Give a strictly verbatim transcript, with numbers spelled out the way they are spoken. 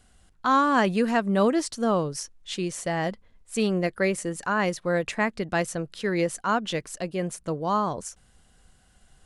"Ah, you have noticed those," she said, seeing that Grace's eyes were attracted by some curious objects against the walls.